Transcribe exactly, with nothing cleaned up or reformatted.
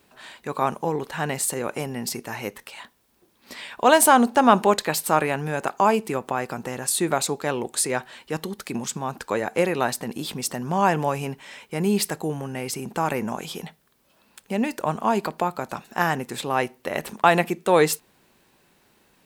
joka on ollut hänessä jo ennen sitä hetkeä. Olen saanut tämän podcast-sarjan myötä aitiopaikan tehdä syväsukelluksia ja tutkimusmatkoja erilaisten ihmisten maailmoihin ja niistä kummunneisiin tarinoihin. Ja nyt on aika pakata äänityslaitteet, ainakin toista.